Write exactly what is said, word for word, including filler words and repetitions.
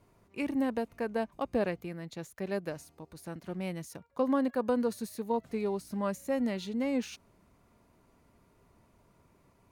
Ir ne bet kada, o per ateinančias kalėdas po pusantro mėnesio. Kol Monika bando susivokti jausmuose, nežinia iš